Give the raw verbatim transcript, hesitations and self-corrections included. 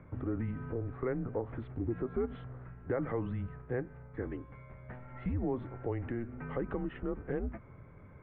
and friend of his predecessors, Dalhousie and Canning. He was appointed High Commissioner and